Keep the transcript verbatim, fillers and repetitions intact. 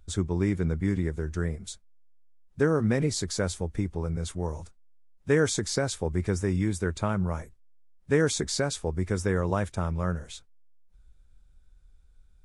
who believe in the beauty of their dreams. There are many successful people in this world. They are successful because they use their time right. They are successful because they are lifetime learners.